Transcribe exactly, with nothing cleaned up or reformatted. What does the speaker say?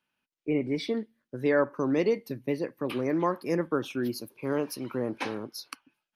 In addition, they are permitted to visit for landmark anniversaries of parents and grandparents.